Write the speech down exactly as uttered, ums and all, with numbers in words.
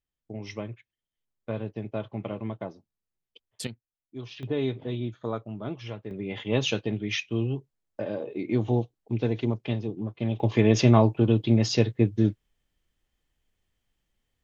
com os bancos para tentar comprar uma casa. Sim. Eu cheguei a ir falar com bancos, já tendo I R S, já tendo isto tudo. Uh, eu vou cometer aqui uma pequena, uma pequena confidência. Na altura eu tinha cerca de